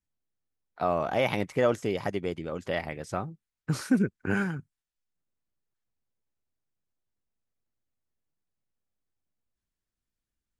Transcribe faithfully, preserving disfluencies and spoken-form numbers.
اه اي حاجه، انت كده قلت حد بادي بقى، قلت اي حاجه صح.